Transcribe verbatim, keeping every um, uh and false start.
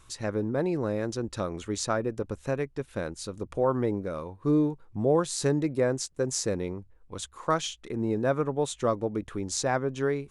have in many lands and tongues recited the pathetic defense of the poor Mingo, who, more sinned against than sinning, was crushed in the inevitable struggle between savagery